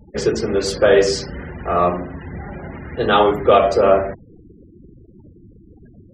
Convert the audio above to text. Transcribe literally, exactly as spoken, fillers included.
exits in this space, um, and now we've got uh,